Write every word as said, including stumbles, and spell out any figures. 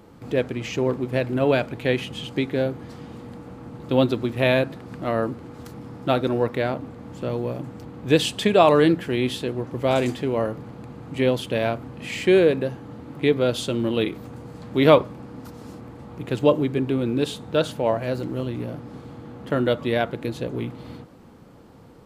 deputies short. We've had no applications to speak of. The ones that we've had are not going to work out. So uh, this two dollar increase that we're providing to our jail staff should give us some relief. We hope, because what we've been doing this thus far hasn't really uh, turned up the applicants that we